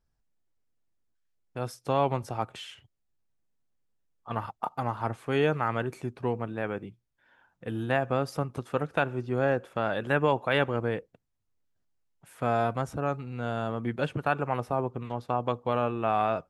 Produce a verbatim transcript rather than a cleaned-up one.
يا اسطى ما انصحكش. انا ح- انا حرفيا عملت لي تروما اللعبه دي. اللعبه اصلا انت اتفرجت على الفيديوهات، فاللعبه واقعيه بغباء. فمثلا آه، ما بيبقاش متعلم على صاحبك ان هو صاحبك، ولا